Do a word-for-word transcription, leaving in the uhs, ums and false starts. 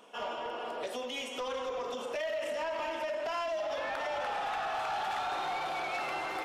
Es un día histórico porque ustedes se han manifestado.